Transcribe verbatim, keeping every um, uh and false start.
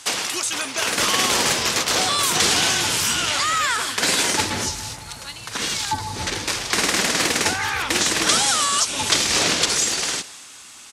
Pushing them back.